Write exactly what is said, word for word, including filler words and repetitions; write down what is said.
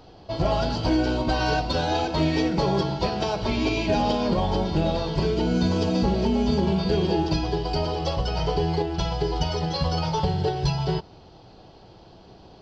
Runs through my bloody road, and my feet are on the blue road.